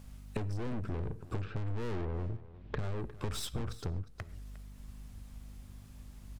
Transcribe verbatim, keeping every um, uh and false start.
Ekzemple por fervojoj kaj por sporto.